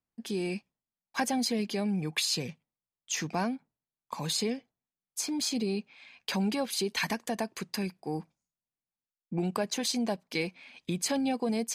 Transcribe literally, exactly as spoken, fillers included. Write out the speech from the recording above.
여기에 화장실 겸 욕실, 주방, 거실, 침실이 경계 없이 다닥다닥 붙어있고 문과 출신답게 이천여 권의